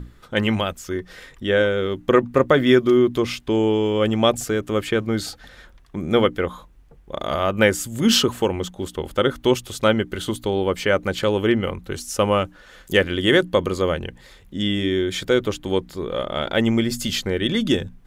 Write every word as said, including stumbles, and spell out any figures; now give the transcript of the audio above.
анимации. Я про- проповедую то, что анимация — это вообще одно из... Ну, во-первых, одна из высших форм искусства, во-вторых, то, что с нами присутствовало вообще от начала времен. То есть сама... Я религиовед по образованию, и считаю то, что вот анималистичная религия,